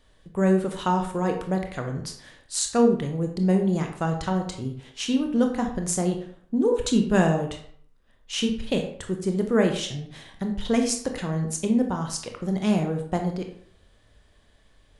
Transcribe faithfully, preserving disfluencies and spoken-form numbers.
A grove of half-ripe red currants, scolding with demoniac vitality, she would look up and say, "Naughty bird!" She picked with deliberation and placed the currants in the basket with an air of benedict.